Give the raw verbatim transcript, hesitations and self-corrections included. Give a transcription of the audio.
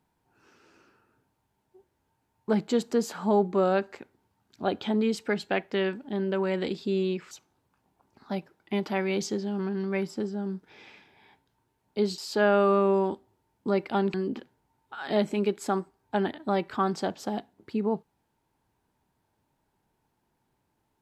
like just this whole book, like Kendi's perspective and the way that he, like anti-racism and racism is so like un- I think it's some like concepts that people